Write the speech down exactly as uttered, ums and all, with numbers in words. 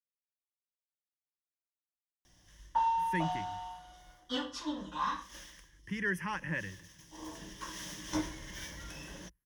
Thinking. Peter's hot-headed.